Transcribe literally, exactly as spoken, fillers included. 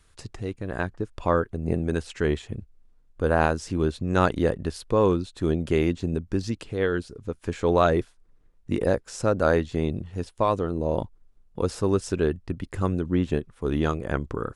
to take an active part in the administration, but as he was not yet disposed to engage in the busy cares of official life, the ex-Sadaijin, his father-in-law, was solicited to become the regent for the young emperor.